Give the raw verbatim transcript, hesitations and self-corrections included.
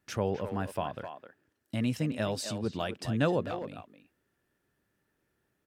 troll of my father. Anything else you would like to know about me?